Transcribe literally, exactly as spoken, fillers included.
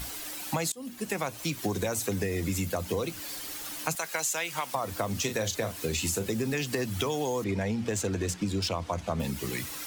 Mai sunt câteva tipuri de astfel de vizitatori, asta ca să ai habar cam ce te așteaptă și să te gândești de două ori înainte să le deschizi ușa apartamentului.